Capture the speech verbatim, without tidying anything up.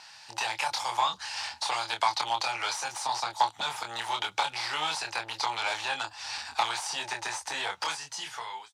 D A quatre-vingts sur la départementale sept cent cinquante-neuf au niveau de pas de jeu. Cet habitant de la Vienne a aussi été testé positif au